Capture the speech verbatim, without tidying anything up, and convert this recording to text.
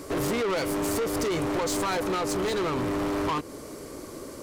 V REV fifteen plus five knots minimum on